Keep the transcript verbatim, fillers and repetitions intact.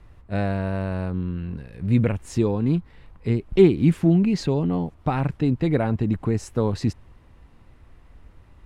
ehm, vibrazioni e, e i funghi sono parte integrante di questo sistema.